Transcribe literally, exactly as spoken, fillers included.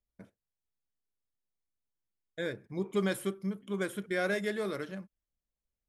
Evet, mutlu mesut, mutlu mesut bir araya geliyorlar hocam.